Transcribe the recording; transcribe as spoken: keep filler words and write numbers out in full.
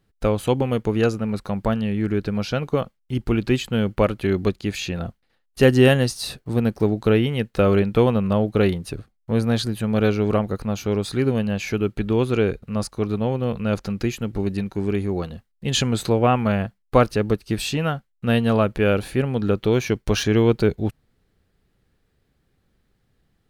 та особами, пов'язаними з кампанією Юлії Тимошенко і політичною партією «Батьківщина». Ця діяльність виникла в Україні та орієнтована на українців. Ми знайшли цю мережу в рамках нашого розслідування щодо підозри на скоординовану неавтентичну поведінку в регіоні. Іншими словами, партія «Батьківщина» найняла піар-фірму для того, щоб поширювати у